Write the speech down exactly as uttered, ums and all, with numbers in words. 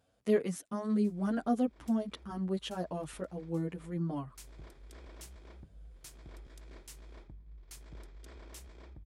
There is only one other point on which I offer a word of remark.